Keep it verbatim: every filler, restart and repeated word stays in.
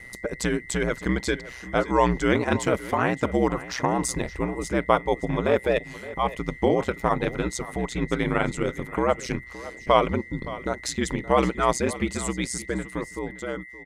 to, to have committed uh, wrongdoing and to have fired the board of Transnet when it was led by Popo Molefe after the board had found evidence of fourteen billion rands worth of corruption. Parliament, uh, excuse me, Parliament now says Peters will be suspended for a full term.